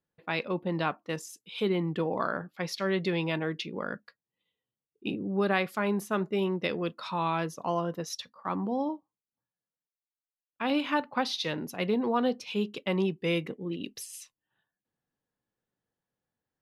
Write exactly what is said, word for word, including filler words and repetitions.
if I opened up this hidden door, if I started doing energy work, would I find something that would cause all of this to crumble? I had questions. I didn't want to take any big leaps.